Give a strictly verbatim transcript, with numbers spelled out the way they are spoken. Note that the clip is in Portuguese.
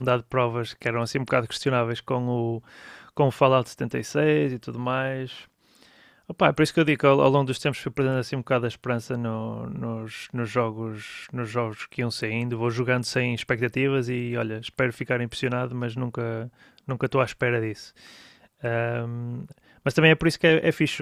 dado provas que eram assim um bocado questionáveis com o, com o Fallout setenta e seis e tudo mais. Opa, é por isso que eu digo que ao, ao longo dos tempos fui perdendo assim um bocado a esperança no, nos, nos, jogos, nos jogos que iam saindo. Vou jogando sem expectativas e, olha, espero ficar impressionado, mas nunca nunca estou à espera disso. Um, mas também é por isso que é, é fixe